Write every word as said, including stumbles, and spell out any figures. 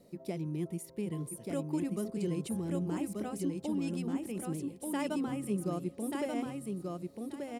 que alimenta a esperança. Procure o banco de leite humano mais próximo ou ligue um três seis. Saiba mais em gov ponto br.